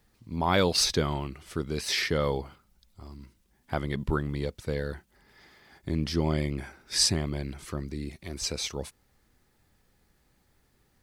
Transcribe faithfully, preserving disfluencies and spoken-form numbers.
milestone for this show, um, having it bring me up there, enjoying salmon from the ancestral